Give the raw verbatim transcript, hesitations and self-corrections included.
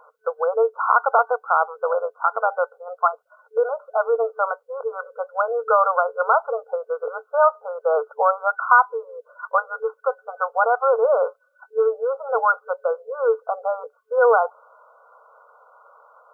the way they talk about their problems, the way they talk about their pain points, it makes everything so much easier, because when you go to write your marketing pages or your sales pages or your copy or your descriptions or whatever it is, you're using the words that they use, and they feel like